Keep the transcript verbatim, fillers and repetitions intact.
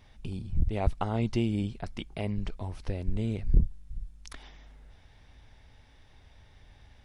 E. They have I D E at the end of their name.